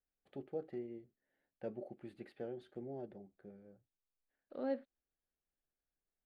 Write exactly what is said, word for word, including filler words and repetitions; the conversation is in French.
Surtout toi, tu as beaucoup plus d'expérience que moi, donc euh, Ouais,